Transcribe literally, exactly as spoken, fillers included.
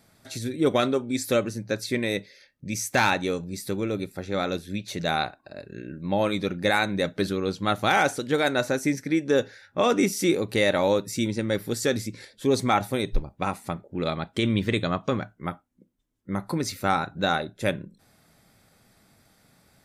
Io quando ho visto la presentazione di Stadia, ho visto quello che faceva la Switch da uh, monitor grande, ha preso lo smartphone, ah sto giocando Assassin's Creed Odyssey, ok era oh, sì mi sembra che fosse Odyssey, sullo smartphone, ho detto ma vaffanculo, ma che mi frega, ma poi ma, ma, ma come si fa, dai, cioè